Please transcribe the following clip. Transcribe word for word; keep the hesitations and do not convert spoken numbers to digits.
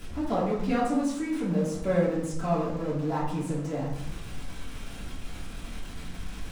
I thought your piazza was free from those furred and scarlet-robed lackeys of death.